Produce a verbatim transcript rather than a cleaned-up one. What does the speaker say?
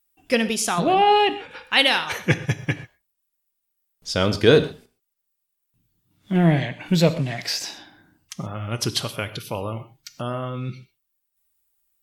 gonna be solid. What? I know. Sounds good. All right, who's up next? Uh, that's a tough act to follow. Um,